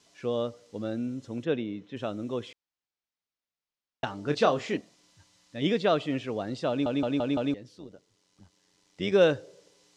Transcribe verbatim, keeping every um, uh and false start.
说我们从这里至少能够学两个教训。那一个教训是玩笑，另外另外另外另外严肃的。第一个